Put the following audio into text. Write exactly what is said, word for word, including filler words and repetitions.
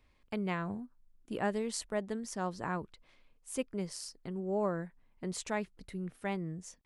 And now the others spread themselves out, sickness and war and strife between friends,